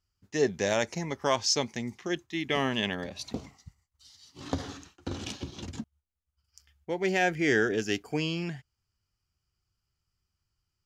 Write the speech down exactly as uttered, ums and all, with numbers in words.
did that, I came across something pretty darn interesting. What we have here is a Queen